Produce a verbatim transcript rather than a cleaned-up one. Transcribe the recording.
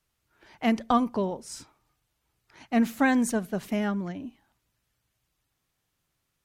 and uncles and friends of the family.